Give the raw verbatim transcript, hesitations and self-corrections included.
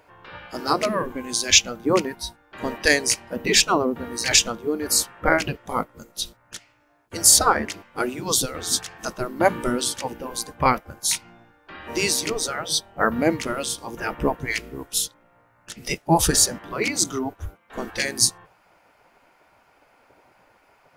Another organizational unit contains additional organizational units per department. Inside are users that are members of those departments. These users are members of the appropriate groups. The Office Employees group contains